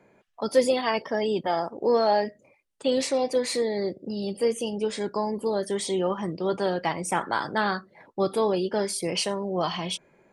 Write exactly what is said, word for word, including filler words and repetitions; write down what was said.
我最近还可以的。我听说就是你最近就是工作就是有很多的感想吧？那我作为一个学生，我还是